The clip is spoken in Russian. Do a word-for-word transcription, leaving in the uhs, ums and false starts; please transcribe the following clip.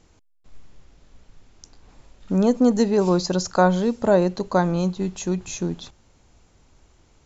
нет не довелось расскажи про эту комедию чуть чуть